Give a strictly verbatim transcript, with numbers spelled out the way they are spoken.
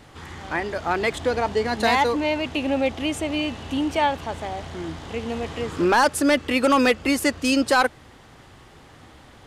And next अगर आप देखना चाहें तो में भी ट्रिग्नोमेट्री से भी तीन चार था शायद। ट्रिग्नोमेट्री से मैथ्स में ट्रिग्नोमेट्री से तीन चार